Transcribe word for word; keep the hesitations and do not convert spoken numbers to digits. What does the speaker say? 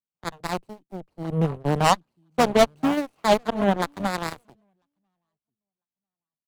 ฟังได้ที่ อี พี หนึ่งเลยเนาะส่วนเว็บที่ใช้คำนวณลัคนาราศี